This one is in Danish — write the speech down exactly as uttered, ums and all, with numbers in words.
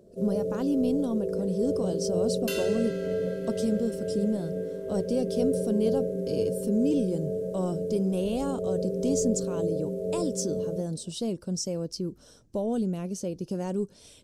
Må jeg bare lige minde om, at Connie Hedegaard altså også var borgerlig og kæmpede for klimaet. Og at det at kæmpe for netop øh, familien og det nære og det decentrale jo altid har været en socialkonservativ borgerlig mærkesag. Det kan være, at du